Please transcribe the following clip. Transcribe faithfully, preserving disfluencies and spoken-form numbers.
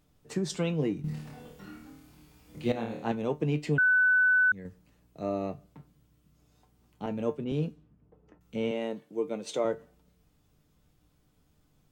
Two-string lead. Again, I'm in open E two here. Uh, I'm in open E, and we're going to start